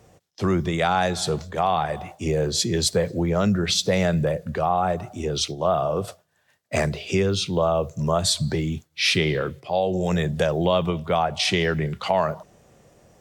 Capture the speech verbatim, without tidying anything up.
through the eyes of God is, is that we understand that God is love and his love must be shared. Paul wanted the love of God shared in Corinth.